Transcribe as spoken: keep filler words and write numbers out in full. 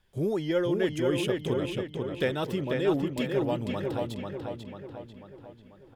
હું ઈયળોને જોઈ શકતો નથી. તેનાથી મને ઉલટી કરવાનું મન થાય છે.